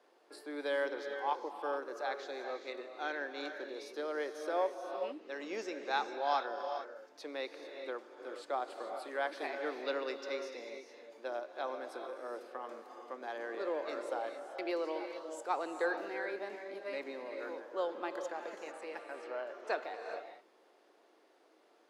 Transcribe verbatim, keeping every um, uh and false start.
through there. There's an aquifer that's actually located underneath the distillery itself. Mm-hmm. They're using that water to make their, their Scotch from. So you're actually, okay. you're literally tasting the elements of the earth from, from that area little inside. Earth. Maybe a little Scotland dirt in there even, you think? Maybe a little dirt. A little, little microscopic, can't see it. That's right. It's okay.